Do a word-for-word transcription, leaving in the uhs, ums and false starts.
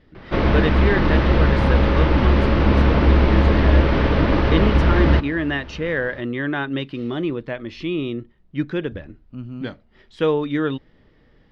But if you're a dental artist that's booked months and months and years ahead, any time that you're in that chair and you're not making money with that machine, you could have been. Mm-hmm. Yeah. So you're